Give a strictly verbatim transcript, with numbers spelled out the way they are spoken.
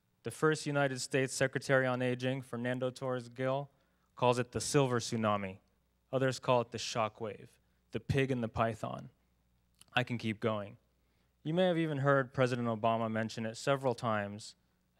The first United States Secretary on Aging, Fernando Torres Gil, calls it the silver tsunami. Others call it the shock wave, the pig and the python. I can keep going. You may have even heard President Obama mention it several times